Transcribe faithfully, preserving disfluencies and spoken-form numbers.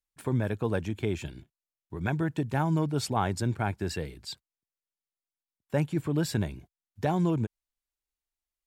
for medical education. Remember to download the slides and practice aids. Thank you for listening. Download